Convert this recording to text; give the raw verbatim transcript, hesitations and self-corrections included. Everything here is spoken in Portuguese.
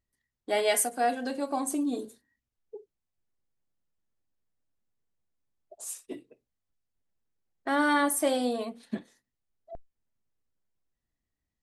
E aí essa foi a ajuda que eu consegui. Ah, sei.